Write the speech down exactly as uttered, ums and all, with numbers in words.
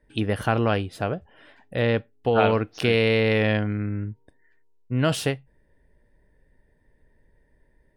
y dejarlo ahí, ¿sabes? Eh, porque... Claro, sí. No sé.